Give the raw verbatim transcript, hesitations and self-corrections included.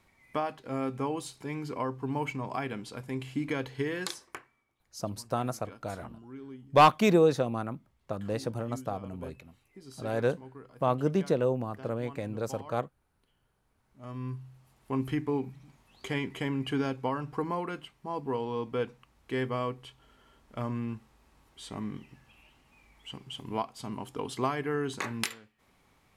But uh, those things are promotional items. I think he got his. സംസ്ഥാന സർക്കാരാണ്. ബാക്കി ഇരുപത് ശതമാനം തദ്ദേശ ഭരണ സ്ഥാപനം വഹിക്കണം. അതായത് പകുതി ചെലവ് മാത്രമേ കേന്ദ്ര സർക്കാർ. When people came came to that bar and promoted Marlboro a little bit, gave out um, some some some some of those lighters and. Uh,